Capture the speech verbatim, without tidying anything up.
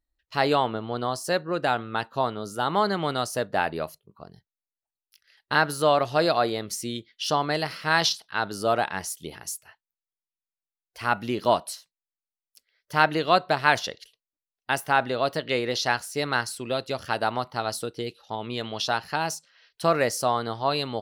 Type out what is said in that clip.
پیام مناسب رو در مکان و زمان مناسب دریافت میکنه. ابزارهای آی ام سی شامل هشت ابزار اصلی هستند. تبلیغات. تبلیغات به هر شکل، از تبلیغات غیر شخصی محصولات یا خدمات توسط یک حامی مشخص تا رسانه‌های